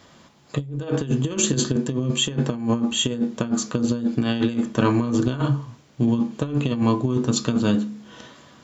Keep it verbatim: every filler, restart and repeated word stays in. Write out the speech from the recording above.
Когда ты ждешь, если ты вообще там вообще, так сказать, на электромозгах, вот так я могу это сказать.